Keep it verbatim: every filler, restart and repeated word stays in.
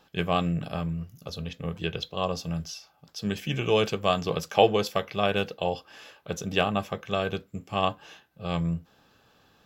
Wir waren, ähm, also nicht nur wir Desperados, sondern ziemlich viele Leute waren so als Cowboys verkleidet, auch als Indianer verkleidet, ein paar. Ähm,